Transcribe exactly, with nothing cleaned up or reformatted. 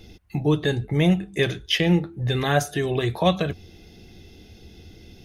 Būtent Ming ir Čing dinastijų laikotarpiu